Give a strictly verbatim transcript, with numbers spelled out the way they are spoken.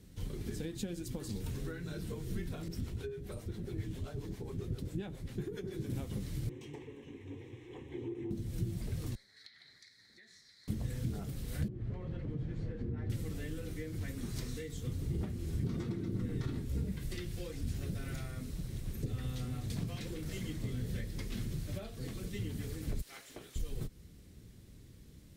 Okay. So it shows it's possible. Very nice. So three times uh, faster computation I report than them. Yeah. How come? Yes. Uh, order was this like for the L L V M foundation. Three points that are uh, about continuity effect. About the continuity of infrastructure and so on.